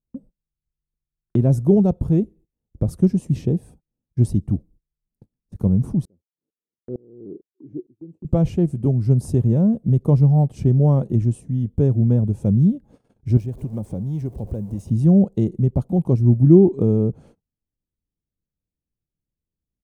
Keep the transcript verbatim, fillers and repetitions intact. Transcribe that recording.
Et la seconde après, parce que je suis chef, je sais tout. C'est quand même fou ça. Euh, je, je ne suis pas chef, donc je ne sais rien, mais quand je rentre chez moi et je suis père ou mère de famille, je gère toute ma famille, je prends plein de décisions, et, mais par contre, quand je vais au boulot, euh,